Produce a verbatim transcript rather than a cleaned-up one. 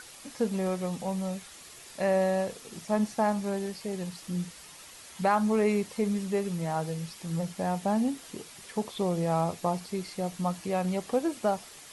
Hatırlıyorum onu. Ee, sen sen böyle şey demiştin. Ben burayı temizlerim ya demiştim mesela. Ben dedim ki çok zor ya bahçe işi yapmak. Yani yaparız da